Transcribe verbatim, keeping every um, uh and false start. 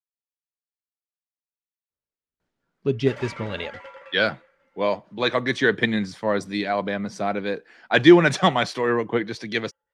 legit this millennium. Yeah. Well, Blake, I'll get your opinions as far as the Alabama side of it. I do want to tell my story real quick just to give us